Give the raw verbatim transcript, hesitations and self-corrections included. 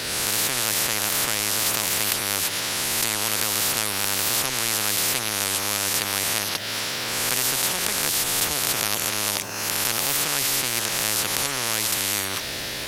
soon as I say that phrase, I start thinking of, do you want to build a snowman? And for some reason, I'm singing those words in my head. But it's a topic that's talked about a lot, and often I see that there's a polarized view